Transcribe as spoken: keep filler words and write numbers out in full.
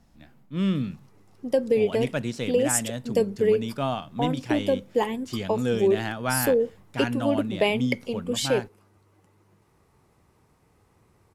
เนี่ยอืมThe builder อันนี้ปฏิเสธไม่ได้นะถึงถึงวันนี้ก็ไม่มีใครเถียงเลยนะฮะว่าการนอนเนี่ยมีผลมาก